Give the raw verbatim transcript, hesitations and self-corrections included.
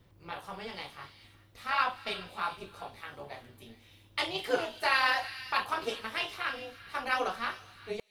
หมายความว่ายังไงคะถ้าเป็นความผิดของทางโรงแรมจริงๆอันนี้คือจะปัดความผิดมาให้ทางทางเราเหรอคะ